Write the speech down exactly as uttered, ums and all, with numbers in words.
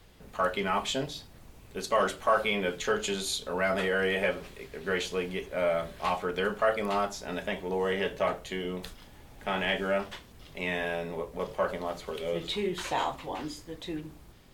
parking options. As far as parking, the churches around the area have graciously get, uh, offered their parking lots, and I think Lori had talked to ConAgra. And what, what parking lots were those? The two south ones, the two